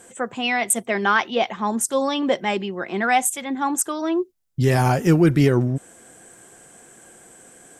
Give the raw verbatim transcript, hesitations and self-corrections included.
for parents if they're not yet homeschooling, but maybe were interested in homeschooling? Yeah, it would be a